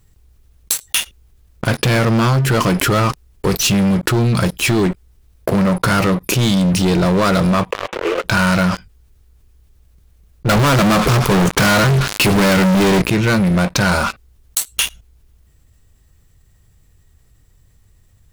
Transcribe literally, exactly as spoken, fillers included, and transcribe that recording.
Atero ma ocwak ocwak ocimo tung acuc kun okato ki idye lawala ma papul otara. Lawala ma papul otara kiwero dyere ki rangi matar.